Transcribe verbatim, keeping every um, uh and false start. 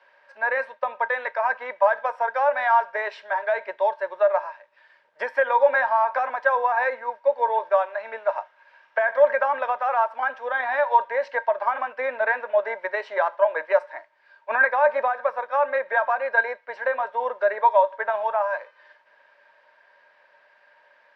नरेश उत्तम पटेल ने कहा कि भाजपा सरकार में आज देश महंगाई के दौर से गुजर रहा है, जिससे लोगों में हाहाकार मचा हुआ है। युवकों को रोजगार नहीं मिल रहा, पेट्रोल के दाम लगातार आसमान छू रहे हैं और देश के प्रधानमंत्री नरेंद्र मोदी विदेशी यात्राओं में व्यस्त हैं। उन्होंने कहा कि भाजपा सरकार में व्यापारी, दलित, पिछड़े, मजदूर, गरीबों का उत्पीड़न हो रहा है।